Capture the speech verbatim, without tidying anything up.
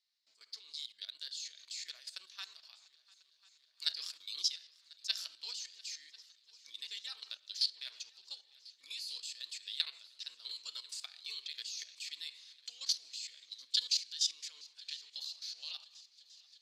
和众议员的选区来分摊的话，那就很明显，在很多选区，你那个样本的数量就不够，你所选取的样本，它能不能反映这个选区内多数选民真实的心声，这就不好说了。